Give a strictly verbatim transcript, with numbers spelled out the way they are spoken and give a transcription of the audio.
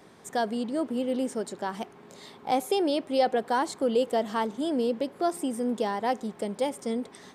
इसका वीडियो भी रिलीज़ हो चुका है। ऐसे में प्रिया प्रकाश को लेकर हाल ही में बिग बॉस सीज़न ग्यारह की कंटेस्टेंट